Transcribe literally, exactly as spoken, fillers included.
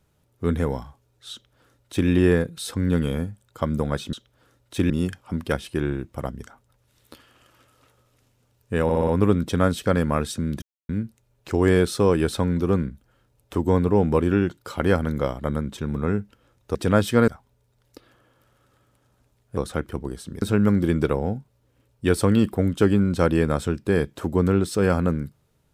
은혜와 진리의 성령에 감동하심 진리 함께 하시길 바랍니다. 예, 오늘은 지난 시간에 말씀드린 교회에서 여성들은 두건으로 머리를 가려야 하는가라는 질문을 더 지난 시간에 더 살펴보겠습니다. 설명드린 대로 여성이 공적인 자리에 나설 때 두건을 써야 하는